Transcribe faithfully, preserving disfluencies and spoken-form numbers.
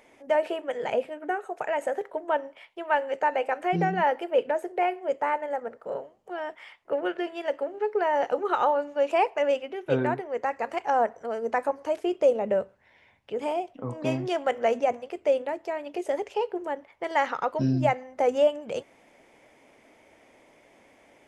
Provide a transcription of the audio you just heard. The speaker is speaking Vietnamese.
Đôi khi mình lại đó không phải là sở thích của mình, nhưng mà người ta lại cảm thấy đó Ừm. là cái việc đó xứng đáng với người ta nên là mình cũng, ơ, cũng đương nhiên là cũng rất là ủng hộ người khác, tại vì cái đ việc đó Ừ. thì người ta cảm thấy, ờ, người người ta không thấy phí tiền là được, kiểu thế. Ô kê. Giống như mình lại dành những cái tiền đó cho những cái sở thích khác của mình, nên là họ cũng Ừm. dành thời gian để